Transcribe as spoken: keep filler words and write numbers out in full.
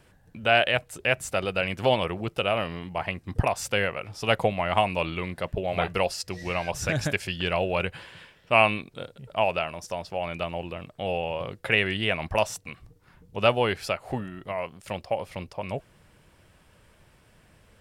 Det är ett, ett ställe där det inte var några roter, där har de bara hängt en plast över. Så där kom man ju han och lunka på, han var ju bra stor, han var sextiofyra år. Så han, ja där någonstans var han i den åldern och klev ju igenom plasten. Och det var ju så här sju, ja, från, ta, från ta, no,